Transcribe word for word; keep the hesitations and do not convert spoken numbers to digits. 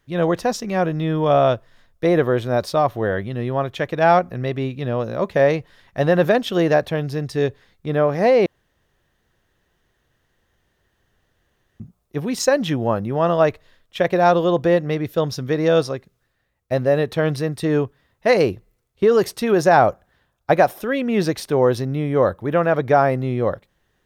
you know, we're testing out a new uh, beta version of that software. You know, you want to check it out and maybe, you know, okay. And then eventually that turns into, you know, hey, if we send you one, you want to like check it out a little bit and maybe film some videos, like, and then it turns into, hey, Helix two is out. I got three music stores in New York. We don't have a guy in New York.